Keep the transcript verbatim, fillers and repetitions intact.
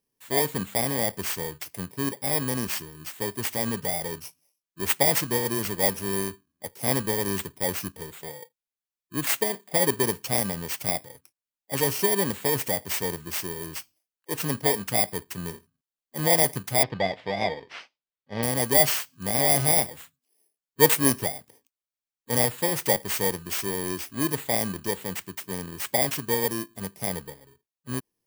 fourth and final episode to conclude our miniseries focused on the adage, responsibility is a luxury, accountability is the price you pay for it. We've spent quite a bit of time on this topic. As I shared in the first episode of the series, it's an important topic to me, and one I could talk about for hours. And I guess now I have. Let's recap. In our first episode of the series, we defined the difference between responsibility and accountability.